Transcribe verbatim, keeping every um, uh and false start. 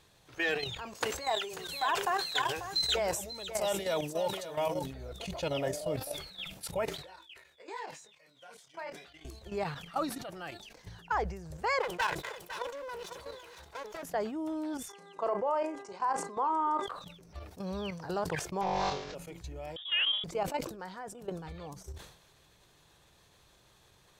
Preparing. I'm preparing supper. Uh-huh. Yes. Momentarily, yes. I walked around the kitchen and I saw it's, it's quite dark. Yes. And that's quite. Yeah. How is it at night? Ah, it is very dark. How do you manage to cook? Yes, I use coroboy. It has smoke. Mm, a lot of smoke. It affects your eyes? It affects my eyes, even my nose.